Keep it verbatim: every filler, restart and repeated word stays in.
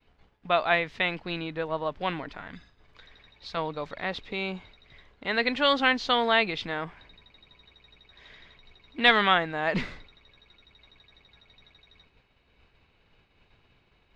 But I think we need to level up one more time. So we'll go for S P. And the controls aren't so laggish now. Never mind that.